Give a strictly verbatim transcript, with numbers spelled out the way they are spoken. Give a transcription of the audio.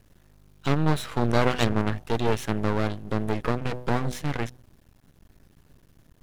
Ambos fundaron el monasterio de Sandoval, donde el conde Ponce residía.